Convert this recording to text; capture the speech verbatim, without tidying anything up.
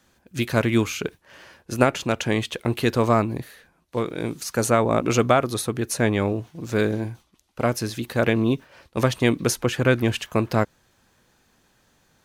wikariuszy. Znaczna część ankietowanych wskazała, że bardzo sobie cenią w pracy z wikarymi no właśnie bezpośredniość kontaktu.